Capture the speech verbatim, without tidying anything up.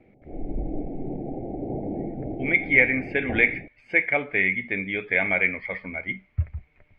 Umekiaren zelulek ze kalte egiten diote amaren osasunari?